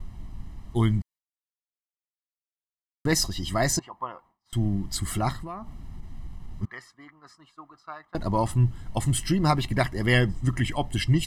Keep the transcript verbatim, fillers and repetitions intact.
Und wässrig. Ich weiß nicht, ob er zu, zu flach war und deswegen das nicht so gezeigt hat, aber auf dem, auf dem Stream habe ich gedacht, er wäre wirklich optisch nicht